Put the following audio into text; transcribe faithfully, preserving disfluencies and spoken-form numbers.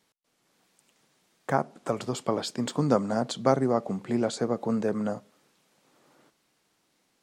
Cap dels dos palestins condemnats va arribar a complir la seva condemna.